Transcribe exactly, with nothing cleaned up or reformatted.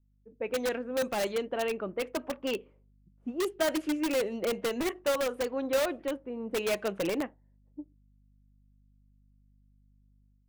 Pequeño resumen para yo entrar en contexto, porque sí está difícil entender todo. Según yo, Justin seguía con Selena.